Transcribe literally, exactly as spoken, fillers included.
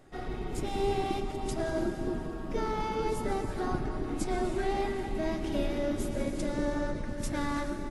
Tick-tock goes the clock till river kills the doctor.